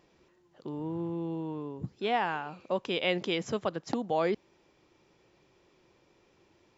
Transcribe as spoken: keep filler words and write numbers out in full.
Ooh, yeah. Okay, and okay, so for the two boys,